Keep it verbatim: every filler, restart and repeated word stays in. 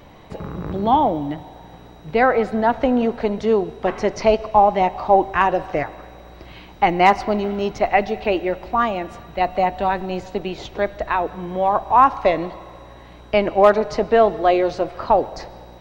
blown, there is nothing you can do but to take all that coat out of there. And that's when you need to educate your clients that that dog needs to be stripped out more often in order to build layers of coat.